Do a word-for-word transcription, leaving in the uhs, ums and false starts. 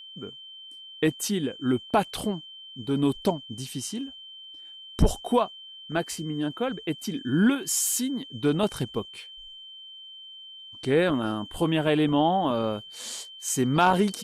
est-il le patron de nos temps difficiles? Pourquoi Maximilien Kolbe est-il le signe de notre époque? Ok, on a un premier élément, euh, c'est Marie qui